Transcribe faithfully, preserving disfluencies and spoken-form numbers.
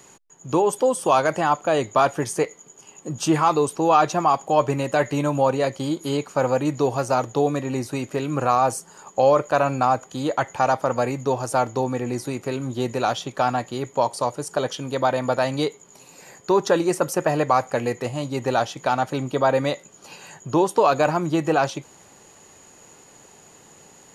दोस्तों स्वागत है आपका एक बार फिर से। जी हाँ दोस्तों, आज हम आपको अभिनेता टीनू मौर्या की एक फरवरी दो हज़ार दो में रिलीज हुई फिल्म राज और करण नाथ की अठारह फरवरी दो हज़ार दो में रिलीज हुई फिल्म ये दिल आशिकाना के बॉक्स ऑफिस कलेक्शन के बारे में बताएंगे। तो चलिए सबसे पहले बात कर लेते हैं ये दिल आशिकाना फिल्म के बारे में। दोस्तों अगर हम ये दिल आशिक